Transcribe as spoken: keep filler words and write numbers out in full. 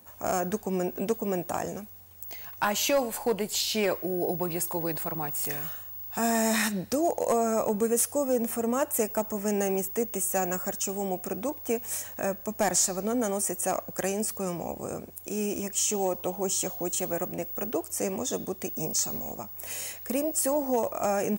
документально. А що входить ще у обов'язкову інформацію? До обов'язкової інформації, яка повинна міститися на харчовому продукті, по-перше, воно наноситься українською мовою. І якщо того ще хоче виробник продукції, може бути інша мова. Крім цього, інформація